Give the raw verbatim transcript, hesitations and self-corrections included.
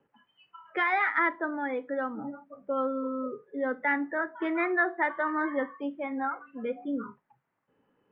Cada átomo de cromo, por lo tanto, tiene dos átomos de oxígeno vecinos.